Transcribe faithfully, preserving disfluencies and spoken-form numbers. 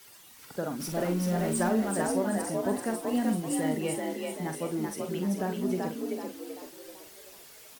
v ktorom zverejňujeme zaujímavé slovenské podcasty a minisérie. Na nasledujúcich minútach budete